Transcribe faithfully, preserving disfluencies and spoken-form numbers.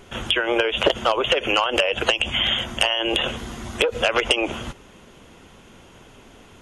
during those ten, no, we stayed for nine days, I think, and yep, everything